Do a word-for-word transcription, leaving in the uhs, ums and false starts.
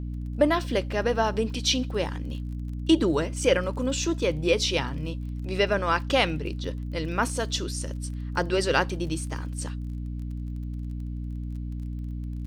Ben Affleck aveva venticinque anni. I due si erano conosciuti a dieci anni, vivevano a Cambridge, nel Massachusetts, a due isolati di distanza.